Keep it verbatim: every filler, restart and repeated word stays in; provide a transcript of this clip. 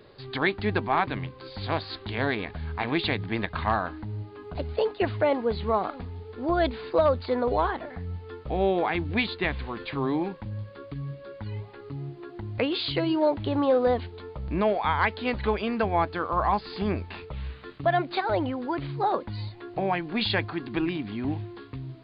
Straight to the bottom. It's so scary. I wish I'd been a car. I think your friend was wrong. Wood floats in the water. Oh, I wish that were true. Are you sure you won't give me a lift? No, I, I can't go in the water or I'll sink. But I'm telling you, wood floats. Oh, I wish I could believe you.